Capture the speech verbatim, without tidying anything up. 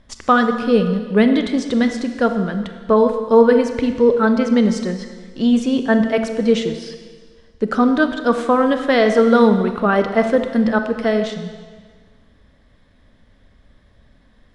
by the king rendered his domestic government, both over his people and his ministers, easy and expeditious. The conduct of foreign affairs alone required effort and application.